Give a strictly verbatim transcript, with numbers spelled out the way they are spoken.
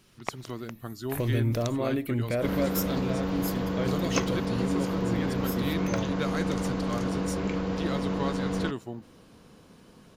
beziehungsweise in Pension Von gehen. Von den damaligen Bergwerksanlagen sind besonders strittig ist das Ganze jetzt bei denen, die in der Einsatzzentrale sitzen, die also quasi ans Telefon